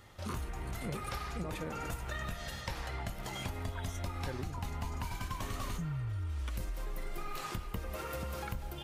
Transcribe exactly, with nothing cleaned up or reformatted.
Not sure.